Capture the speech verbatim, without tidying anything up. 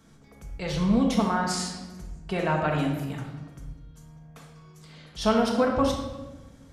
es mucho más que la apariencia. Son los cuerpos